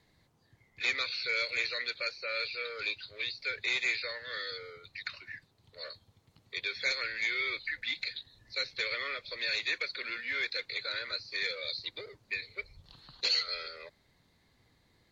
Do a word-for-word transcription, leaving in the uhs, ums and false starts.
les marcheurs, les gens de passage, les touristes et les gens euh, du cru. Voilà. Et de faire un lieu public, ça c'était vraiment la première idée parce que le lieu est, est quand même assez, euh, assez bon, bien sûr. Euh,